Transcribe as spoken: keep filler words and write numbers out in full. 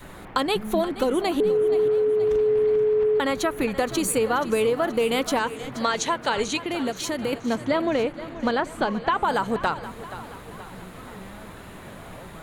अनेक फोन करूनही पाण्याच्या फिल्टरची सेवा वेळेवर देण्याच्या माझ्या काळजीकडे लक्ष देत नसल्यामुळे मला संताप आला होता.